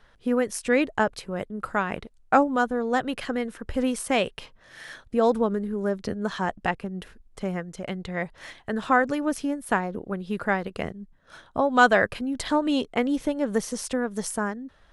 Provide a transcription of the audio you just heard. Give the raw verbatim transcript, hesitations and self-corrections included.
He went straight up to it and cried, "Oh, mother, let me come in for pity's sake." The old woman who lived in the hut beckoned to him to enter, and hardly was he inside when he cried again, "Oh, mother, can you tell me anything of the sister of the sun?"